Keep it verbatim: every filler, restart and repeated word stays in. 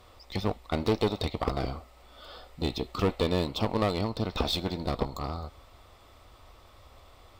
계속 안 될 때도 되게 많아요. 근데 이제 그럴 때는 처분하게 형태를 다시 그린다던가